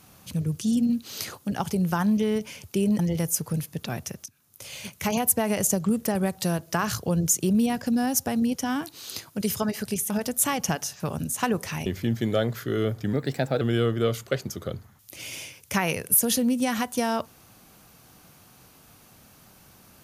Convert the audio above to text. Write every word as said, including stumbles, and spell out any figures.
Technologien und auch den Wandel, den Wandel der Zukunft bedeutet. Kai Herzberger ist der Group Director Dach und E M E A Commerce bei Meta und ich freue mich wirklich, dass er heute Zeit hat für uns. Hallo Kai. Vielen, vielen Dank für die Möglichkeit, heute mit dir wieder sprechen zu können. Kai, Social Media hat ja